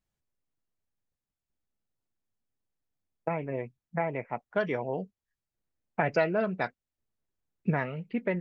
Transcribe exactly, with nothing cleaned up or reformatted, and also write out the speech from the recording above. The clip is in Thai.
ได้เลยได้เลยครับก็เดี๋ยวอาจจะเริ่มจากหนังที่เป็น